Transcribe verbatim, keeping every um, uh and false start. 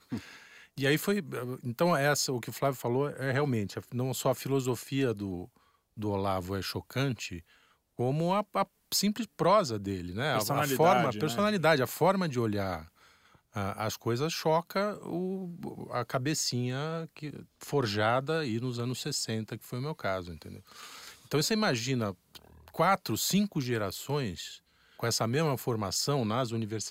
E aí foi, então essa, o que o Flávio falou é realmente, não só a filosofia do, do Olavo é chocante, como a, a simples prosa dele, né? A, a forma, a personalidade, né? A forma de olhar a, as coisas choca o, a cabecinha que, forjada aí nos anos sessenta, que foi o meu caso, entendeu? Então você imagina quatro, cinco gerações com essa mesma formação nas universidades,